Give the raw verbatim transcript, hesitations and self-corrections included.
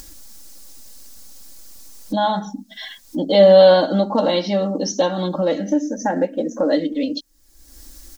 Nossa, eu- no colégio, eu estudava num colégio, não sei se você sabe aqueles colégios de vinte.